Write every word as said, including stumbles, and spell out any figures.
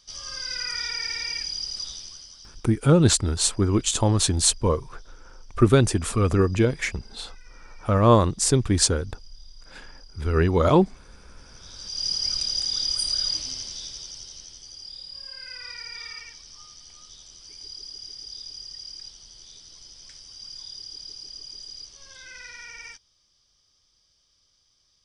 The earnestness with which Thomasin spoke prevented further objections. Her aunt simply said, "Very well."